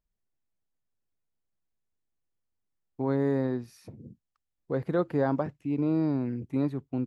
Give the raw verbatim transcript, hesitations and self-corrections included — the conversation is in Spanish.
Pues, pues creo que ambas tienen, tienen sus puntos